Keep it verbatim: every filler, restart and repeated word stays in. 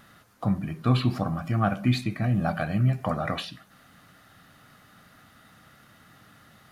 Completó su formación artística en la Academia Colarossi.